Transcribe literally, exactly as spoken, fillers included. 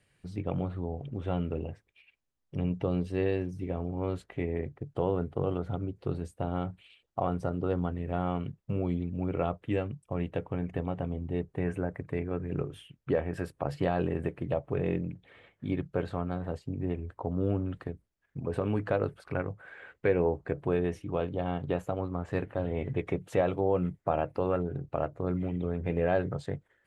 digamos, u- usándolas. Entonces, digamos que, que todo en todos los ámbitos está avanzando de manera muy, muy rápida. Ahorita con el tema también de Tesla, que te digo, de los viajes espaciales, de que ya pueden ir personas así del común, que pues son muy caros, pues claro, pero que puedes igual ya, ya estamos más cerca de, de que sea algo para todo el, para todo el mundo en general, no sé.